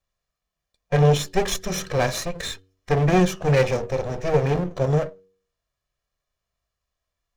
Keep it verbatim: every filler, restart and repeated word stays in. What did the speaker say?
En els textos clàssics també es coneix alternativament com a